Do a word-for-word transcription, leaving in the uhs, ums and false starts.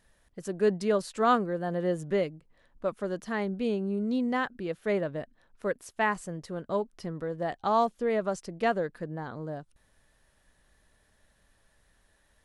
It's a good deal stronger than it is big, but for the time being you need not be afraid of it, for it's fastened to an oak timber that all three of us together could not lift."